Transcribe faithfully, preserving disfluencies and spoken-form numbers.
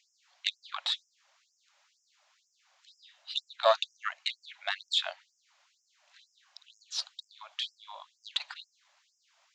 input. Here you got your input manager. Let's input your sticker.